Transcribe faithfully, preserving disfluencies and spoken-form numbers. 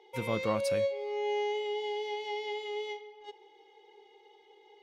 the vibrato.